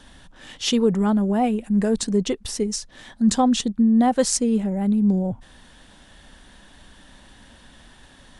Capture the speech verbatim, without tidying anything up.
She would run away and go to the gypsies, and Tom should never see her any more.